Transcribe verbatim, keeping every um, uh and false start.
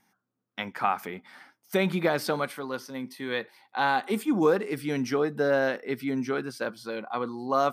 and coffee. Thank you guys so much for listening to it. Uh, if you would, if you enjoyed the, if you enjoyed this episode, I would love